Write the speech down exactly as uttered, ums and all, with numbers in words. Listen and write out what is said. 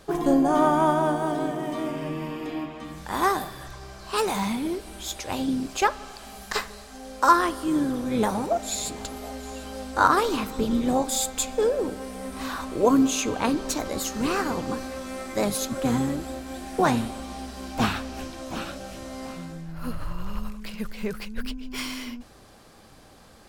The line. Oh, hello, stranger. Are you lost? I have been lost too. Once you enter this realm, there's no way back. back. Oh, okay, okay, okay, okay.